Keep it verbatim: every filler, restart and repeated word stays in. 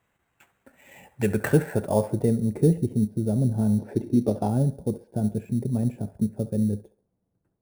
Der Begriff wird außerdem im kirchlichen Zusammenhang für die liberalen protestantischen Gemeinschaften verwendet.